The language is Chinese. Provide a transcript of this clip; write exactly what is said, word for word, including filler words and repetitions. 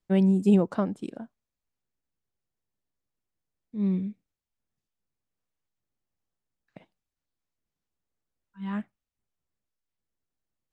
因为你已经有抗体了。嗯，好呀。